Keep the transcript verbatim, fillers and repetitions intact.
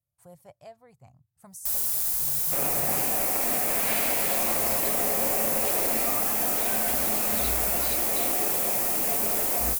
for, for everything, from space exploration.